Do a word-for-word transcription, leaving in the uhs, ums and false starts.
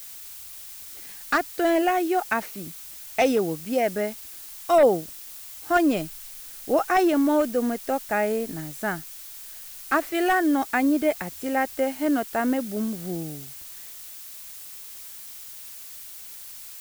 Atɔe la yɔ afi eye wòbiae be, o, xɔ̃nye, wo ayemɔwo dometɔ kae nàzã? Afi la nɔ anyi ɖe ati la te henɔ tame bum ʋuu.